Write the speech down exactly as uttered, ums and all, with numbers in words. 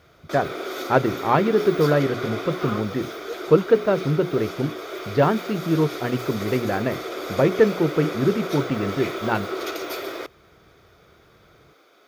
அது ஆயிரத்து தொள்ளாயிரத்து முப்பத்து மூன்றில் கொல்கத்தா சுங்கத்துறைக்கும் ஜான்சி ஹீரோஸ் அணிக்கும் இடையிலான பைட்டன் கோப்பை இறுதிப் போட்டி என்று நான்